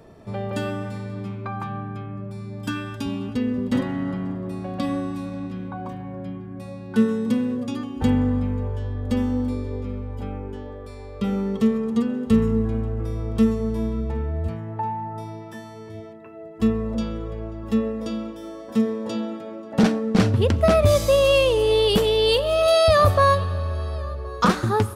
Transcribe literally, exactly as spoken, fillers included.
හිතරදී ඔබ අහස